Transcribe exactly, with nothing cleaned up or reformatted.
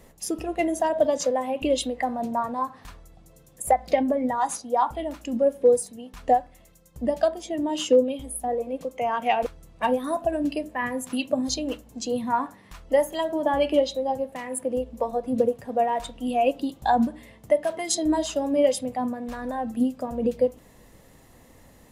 सूत्रों के अनुसार पता चला है कि रश्मिका मंदाना सितंबर लास्ट या फिर अक्टूबर फर्स्ट वीक तक द कपिल शर्मा शो में हिस्सा लेने को तैयार है और यहाँ पर उनके फैंस भी पहुँचेंगे। जी हाँ, दरअसल आपको बता दें कि रश्मिका के फैंस के लिए एक बहुत ही बड़ी खबर आ चुकी है कि अब द कपिल शर्मा शो में रश्मिका मंदाना भी कॉमेडी के